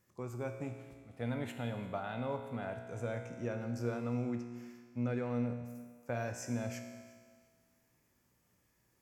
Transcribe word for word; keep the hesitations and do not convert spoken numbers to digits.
kozgatni, amit én nem is nagyon bánok, mert ezek jellemzően amúgy nagyon felszínes